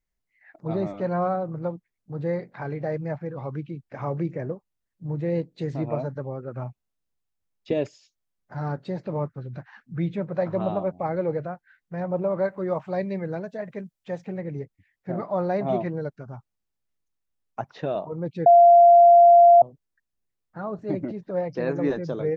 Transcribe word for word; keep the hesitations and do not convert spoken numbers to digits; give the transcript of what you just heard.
हाँ मुझे इसके हाँ अलावा मतलब मुझे खाली टाइम में या फिर हॉबी की हॉबी कह लो, मुझे चेस हाँ भी हाँ। पसंद है बहुत ज्यादा। चेस। हाँ चेस तो बहुत पसंद था। बीच में पता है, एकदम मतलब मैं हाँ पागल हो गया था। मैं मतलब अगर कोई ऑफलाइन नहीं मिला ना चैट खेल चेस खेलने के लिए, फिर हाँ मैं ऑनलाइन ही हाँ। खेलने लगता था। अच्छा। फोन में चेस। हाँ उससे एक चीज तो है कि चेस मतलब भी उससे अच्छा ब्रेन, लगता